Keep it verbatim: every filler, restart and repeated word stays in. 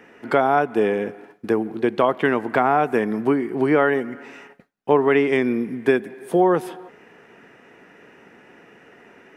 God, the, the, the doctrine of God, and we, we are in, already in the fourth